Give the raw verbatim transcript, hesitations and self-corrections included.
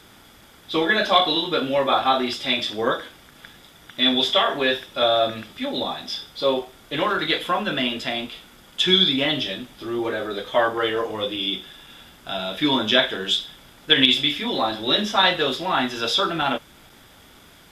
So we're going to talk a little bit more about how these tanks work, and we'll start with um, fuel lines. So in order to get from the main tank to the engine through whatever the carburetor or the uh, fuel injectors, there needs to be fuel lines. Well, inside those lines is a certain amount of